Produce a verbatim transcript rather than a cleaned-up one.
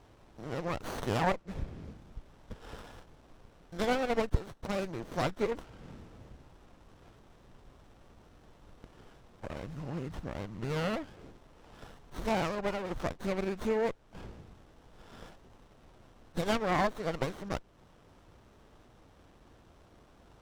I want to scale it. Then I'm going to make this plane reflective. I'm going to my mirror. It's got a little bit of reflectivity to it. And then we're also going to make some